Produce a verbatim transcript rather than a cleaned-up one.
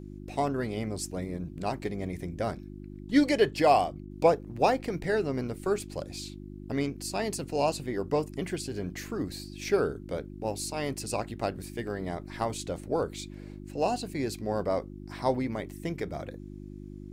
pondering aimlessly and not getting anything done. You get a job, but why compare them in the first place? I mean, science and philosophy are both interested in truth, sure, but while science is occupied with figuring out how stuff works, philosophy is more about how we might think about it.